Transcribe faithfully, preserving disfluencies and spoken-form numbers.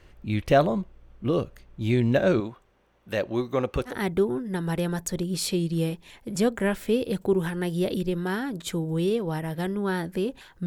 You tell them, look, you know that we're going to put the... Andũ na marĩa matũrigicĩirie. Geography ĩkuruhanagia irĩma, njũĩ, waraganu wa thĩ,